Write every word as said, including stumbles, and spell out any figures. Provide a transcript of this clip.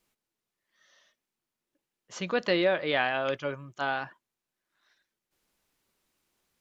cinquenta euros. Yeah, o jogo não está.